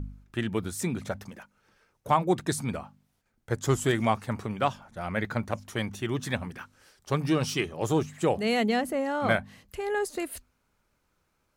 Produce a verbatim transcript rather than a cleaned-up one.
빌보드 싱글 차트입니다. 광고 듣겠습니다. 배철수의 음악 캠프입니다. 자, 아메리칸 탑 이십로 진행합니다. 전주현 씨 어서 오십시오. 네, 안녕하세요. 네. 테일러 스위프트